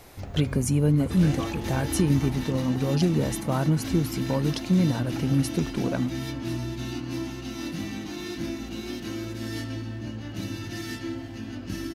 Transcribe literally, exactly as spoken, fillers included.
prikazivanja i interpretacije individualnog doživljaja stvarnosti u simboličkim i narativnim strukturama.